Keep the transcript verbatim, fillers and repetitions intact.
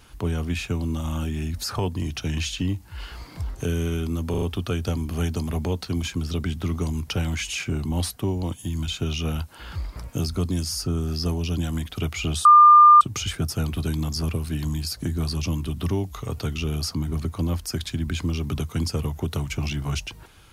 pojawi się na jej wschodniej części, no bo tutaj tam wejdą roboty, musimy zrobić drugą część mostu i myślę, że zgodnie z założeniami, które przez przyświecają tutaj nadzorowi Miejskiego Zarządu Dróg, a także samego wykonawcy, chcielibyśmy, żeby do końca roku ta uciążliwość